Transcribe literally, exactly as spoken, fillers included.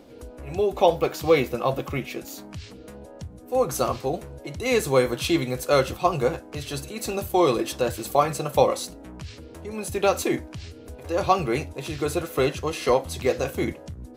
in more complex ways than other creatures. For example, a deer's way of achieving its urge of hunger is just eating the foliage that it finds in a forest. Humans do that too. If they're hungry, they should go to the fridge or shop to get their food.